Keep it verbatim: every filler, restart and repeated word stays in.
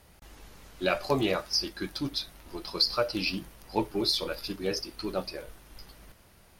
La première, c'est que toute votre stratégie repose sur la faiblesse des taux d'intérêt.